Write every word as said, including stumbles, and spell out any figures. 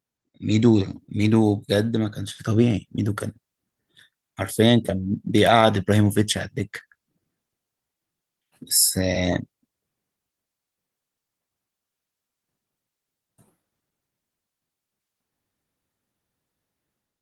ميدو ميدو بجد ما كانش طبيعي. ميدو كان حرفيا كان بيقعد ابراهيموفيتش على الدكه. بس آه،